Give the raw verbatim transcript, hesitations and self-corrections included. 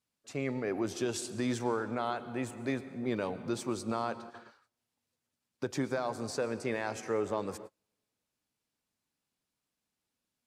team, it was just, these were not, these, these, you know, this was not the two thousand seventeen Astros on the